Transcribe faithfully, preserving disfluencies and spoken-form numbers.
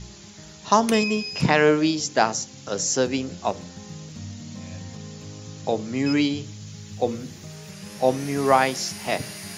How many calories does a serving of omuri, om, omurice have?